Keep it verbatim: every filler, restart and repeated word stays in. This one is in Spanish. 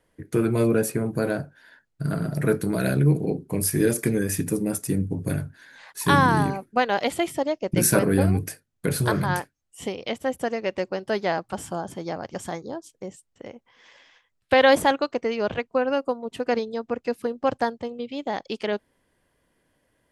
de maduración para ah, retomar algo o consideras que necesitas más tiempo para Ah, seguir bueno, esta historia que te cuento, desarrollándote personalmente? ajá, sí, esta historia que te cuento ya pasó hace ya varios años, este, pero es algo que te digo, recuerdo con mucho cariño porque fue importante en mi vida y creo